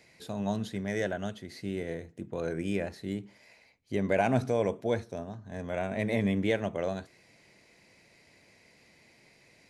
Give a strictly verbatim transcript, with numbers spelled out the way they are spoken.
Son once y media de la noche y sí, es tipo de día, así. Y en verano es todo lo opuesto, ¿no? En verano, en, en invierno, perdón.